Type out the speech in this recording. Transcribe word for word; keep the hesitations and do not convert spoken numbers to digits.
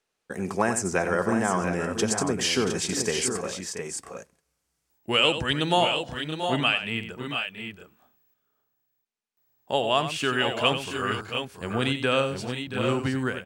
and glances at her every now and then just to make sure that she stays put. Well, bring them all. Bring them all. We might need them. We might need them. Oh, I'm sure he'll come for her, and when he does, we'll be ready.